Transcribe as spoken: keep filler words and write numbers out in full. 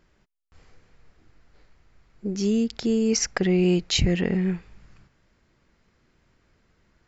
дикие скретчеры